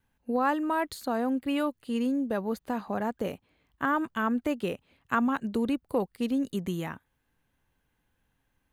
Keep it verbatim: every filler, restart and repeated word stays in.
Walmart ᱥᱵᱚᱭᱝᱠᱨᱤᱭᱚ ᱠᱤᱨᱤᱧ ᱵᱮᱵᱥᱛᱟ ᱦᱚᱨᱟᱛᱮ ᱟᱢ ᱟᱢᱛᱮᱜᱮ ᱟᱢᱟᱜ ᱫᱩᱨᱤᱵ ᱠᱚ ᱠᱤᱨᱤᱧ ᱤᱫᱤᱭᱟ ᱾